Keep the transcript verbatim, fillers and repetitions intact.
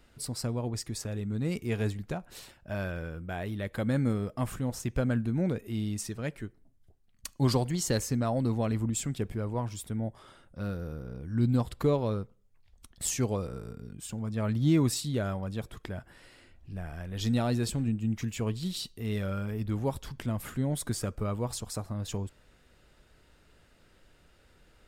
sans savoir où est-ce que ça allait mener, et résultat, euh, bah, il a quand même euh, influencé pas mal de monde, et c'est vrai que aujourd'hui, c'est assez marrant de voir l'évolution qu'a pu avoir justement euh, le nerdcore euh, sur, euh, sur, on va dire, lié aussi à, on va dire, toute la, la, la généralisation d'une, d'une culture geek, et, euh, et de voir toute l'influence que ça peut avoir sur certains, sur